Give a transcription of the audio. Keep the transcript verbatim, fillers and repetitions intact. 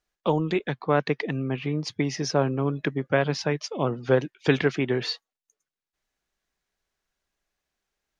Only aquatic and marine species are known to be parasites or filter feeders.